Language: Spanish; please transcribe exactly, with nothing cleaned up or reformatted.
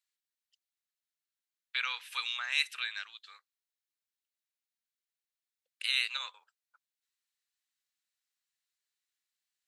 Pero fue un maestro de Naruto. Eh, no,